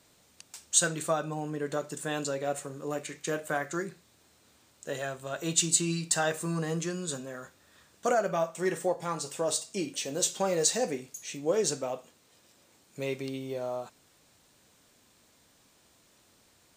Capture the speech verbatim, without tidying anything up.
seventy-five millimeter ducted fans I got from Electric Jet Factory. They have uh, H E T Typhoon engines, and they're put out about three to four pounds of thrust each. And this plane is heavy. She weighs about maybe uh,